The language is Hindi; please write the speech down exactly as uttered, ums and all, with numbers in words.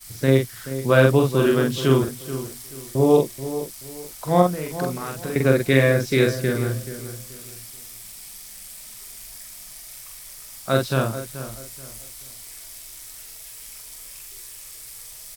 से वैभव सूर्यवंशु, वो कौन एक मात्रे करके है सीएसके में। अच्छा